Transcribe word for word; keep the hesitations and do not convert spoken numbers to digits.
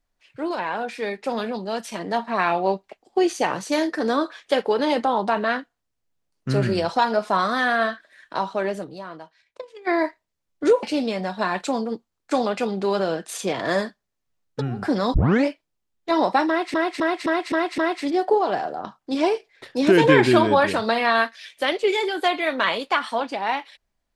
如果要是挣了这么多钱的话，我会想先可能在国内帮我爸妈，就是也嗯。换个房啊，啊或者怎么样的。但是如果这面的话，中中中了这么多的钱，那我嗯。可能会让我爸妈妈妈妈妈妈直接过来了。你还你还在那儿对对对生活什对对。么呀？咱直接就在这儿买一大豪宅，